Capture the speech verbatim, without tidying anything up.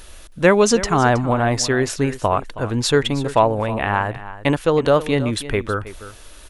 There was a time when I seriously thought of inserting the following ad in a Philadelphia newspaper